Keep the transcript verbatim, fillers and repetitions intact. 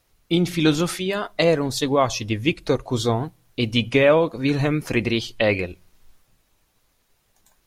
In filosofia era un seguace di Victor Cousin e di Georg Wilhelm Friedrich Hegel.